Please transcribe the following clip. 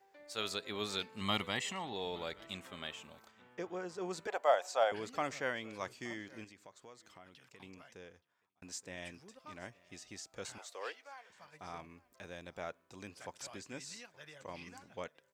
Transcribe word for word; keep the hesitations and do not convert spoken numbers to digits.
So was it, it was it motivational or like informational? It was it was a bit of both. So it was kind of sharing like who Lindsay Fox was, kind of getting to understand, you know, his his personal story, um, and then about the Lindsay Fox business from what